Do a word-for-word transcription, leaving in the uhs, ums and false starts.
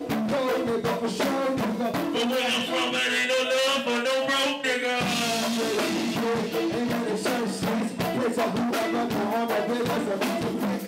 Broke nigga for sure, nigga. But where I'm from, man, ain't no love for no broke nigga. Ain't got a church sense. Place of whoever can harm a bit as a